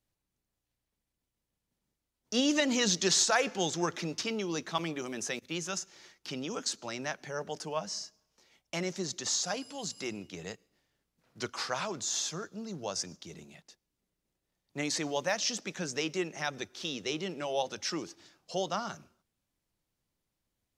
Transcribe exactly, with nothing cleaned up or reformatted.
Even his disciples were continually coming to him and saying, Jesus, can you explain that parable to us? And if his disciples didn't get it, the crowd certainly wasn't getting it. Now you say, well, that's just because they didn't have the key. They didn't know all the truth. Hold on.